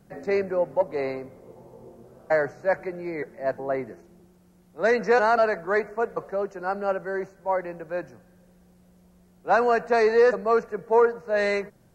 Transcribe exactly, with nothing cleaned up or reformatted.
team to a ball game our second year at the latest. Ladies and gentlemen, I'm not a great football coach, and I'm not a very smart individual. But I want to tell you this, the most important thing